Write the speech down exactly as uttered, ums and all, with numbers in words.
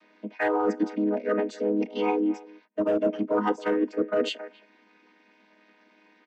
parallels between what you're mentioning and the way that people have started to approach